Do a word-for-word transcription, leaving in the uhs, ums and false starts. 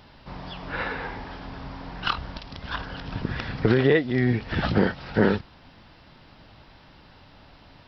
If they get you...